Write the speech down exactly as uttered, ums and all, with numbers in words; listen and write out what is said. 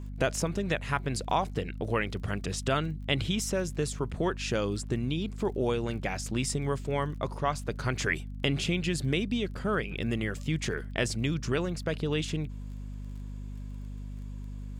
That's something that happens often, according to Prentice Dunn, and he says this report shows the need for oil and gas leasing reform across the country, and changes may be occurring in the near future as new drilling speculation